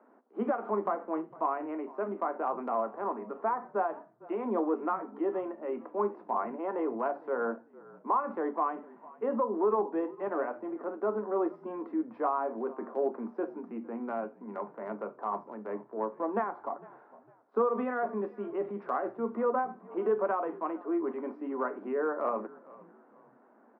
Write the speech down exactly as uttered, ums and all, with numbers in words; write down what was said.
he got a twenty-five point fine and a seventy-five thousand dollar penalty. The fact that Daniel was not given a points fine and a lesser monetary fine is a little bit interesting because it doesn't really seem to jive with the whole consistency thing that, you know, fans have constantly begged for from NASCAR. So it'll be interesting to see if he tries to appeal that. He did put out a funny tweet, which you can see right here, of